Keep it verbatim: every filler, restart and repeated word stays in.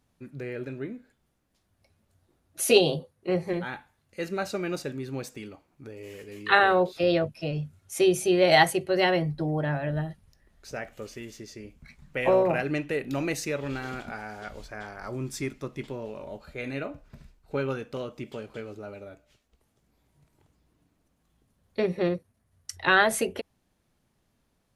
de Elden Ring. Sí. Uh-huh. Ah, es más o menos el mismo estilo de, de Ah, ok, videojuegos. ok. Sí, sí, de, así pues de aventura, ¿verdad? Exacto, sí, sí, sí. Pero Oh, realmente no me cierro nada a, o sea, a un cierto tipo o género. Juego de todo tipo de juegos, la verdad. ujú. Ah, sí que